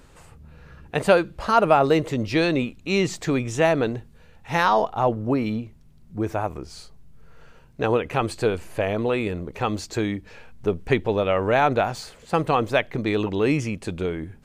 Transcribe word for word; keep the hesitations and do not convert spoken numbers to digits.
And so part of our Lenten journey is to examine how are we with others. Now, when it comes to family and it comes to the people that are around us, sometimes that can be a little easy to do.